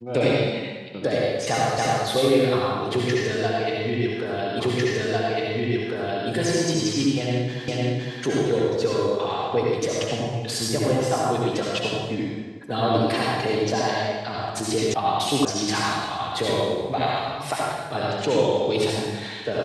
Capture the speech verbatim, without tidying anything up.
对对，像这样，所以啊，我就觉得那边预留个，就觉得那边预留个一个星期七天天左右就啊会比较充，时间会上会比较充裕，然后你看可以在啊直接啊出机场啊就把饭呃做回程的